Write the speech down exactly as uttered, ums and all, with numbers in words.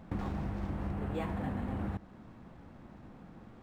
ยากขนาดนั้น